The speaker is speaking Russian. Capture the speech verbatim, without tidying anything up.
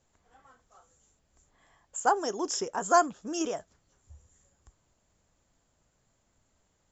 самый лучший азан в мире